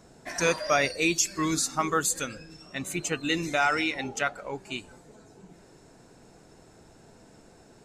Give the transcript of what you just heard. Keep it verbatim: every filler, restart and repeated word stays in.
Directed by H. Bruce Humberstone and featured Lynn Bari and Jack Oakie.